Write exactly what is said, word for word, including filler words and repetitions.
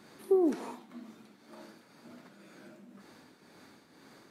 Whew.